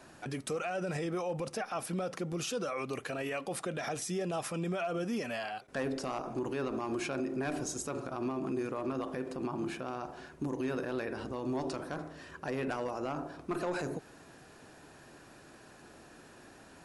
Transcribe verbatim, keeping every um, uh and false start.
Doctor Aadan Haybe oo bartay caafimaadka bulshada cudurkan ayaa qofka dhaxalsiiya naafanimo abadiyana qaybta muruqyada maamusha nervous systemka ama neuronada qaybta maamusha muruqyada ee la yiraahdo motorka ayay dhaawacdaa marka waxay